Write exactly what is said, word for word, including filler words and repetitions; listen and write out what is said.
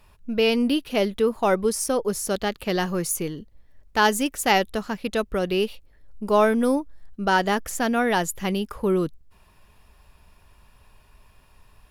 Bandy খেলটো সৰ্বোচ্চ উচ্চতাত খেলা হৈছিল, তাজিক স্বায়ত্তশাসিত প্ৰদেশ গৰ্নো বাদাখছানৰ ৰাজধানী খোৰুত।